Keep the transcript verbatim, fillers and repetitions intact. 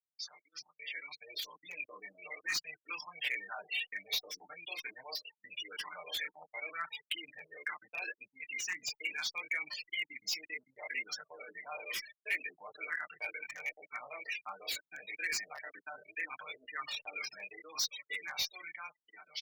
Condiciones de eso, viento del nordeste flojo en general. En estos momentos tenemos dieciocho grados en Ponferrada, quince en el capital, dieciséis en Astorga y diecisiete en Villarreal. Se podrá llegar a los treinta y cuatro en la capital de la ciudad de Ponferrada, a los treinta y tres en la capital de la provincia, a los treinta y dos en Astorga y a los